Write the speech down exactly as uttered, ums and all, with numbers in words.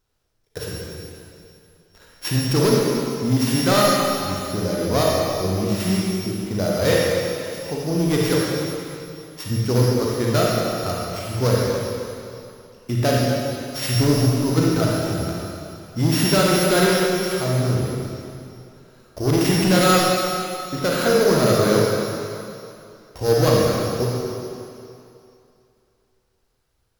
진쪽은 이시나 미스나리와 오미시 유키나라의 서군이겠죠. 진쪽은 어떻게 된다? 다 비과예요. 일단 지도 북극은 닫습니다. 이시나 미스나리 삼 오미시 유키나라 일단 할복을 하라고요. 거부합니다.